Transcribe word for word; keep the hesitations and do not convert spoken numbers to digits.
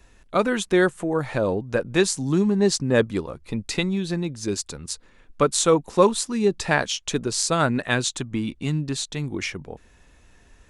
Others therefore held that this luminous nebula continues in existence, but so closely attached to the Sun as to be indistinguishable.